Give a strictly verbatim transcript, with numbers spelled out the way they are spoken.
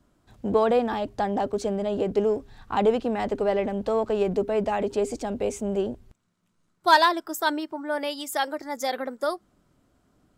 బోడే నాయక్ తండాకు చెందిన ఎద్దులు అడవికి మేతకు వెళ్లడంతో ఒక ఎద్దుపై దాడి చేసి చంపేసింది. పొలాలకు సమీపంలోనే ఈ సంఘటన జరగడంతో